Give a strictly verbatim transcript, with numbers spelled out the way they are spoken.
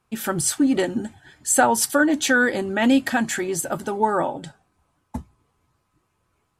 from Sweden, sells furniture in many countries of the world.